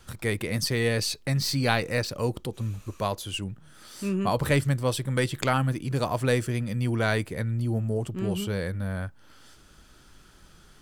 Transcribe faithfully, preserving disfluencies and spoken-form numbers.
gekeken. N C S, N C I S ook tot een bepaald seizoen. Mm-hmm. Maar op een gegeven moment was ik een beetje klaar met iedere aflevering een nieuw lijk en een nieuwe moord oplossen. Mm-hmm. En uh,